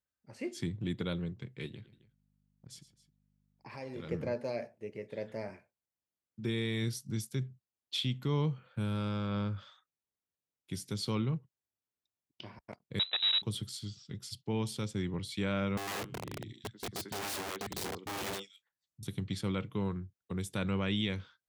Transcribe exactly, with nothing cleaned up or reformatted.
¿Así? Sí, literalmente, ella. Así, Ajá, ¿y de qué literalmente. trata? ¿De qué trata? De, de este chico ah, que está solo, Ajá. eh, con su ex, ex esposa, se divorciaron y se, se, se, se, se, se, se, se, se, se, se, se, se, se, se, se, se, se, se, se, se, se, se, se, se, se, se, se, se, se, se, se, se, se, se, se, se, se, se, se, se, empieza a hablar con, con esta nueva I A